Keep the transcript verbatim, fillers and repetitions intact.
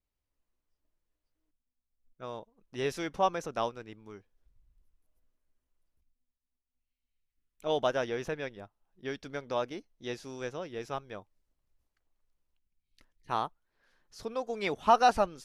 어, 예술 포함해서 나오는 인물. 어, 맞아. 열세 명이야. 열두 명 더하기 예수에서 예수 한 명. 자, 손오공이 화가삼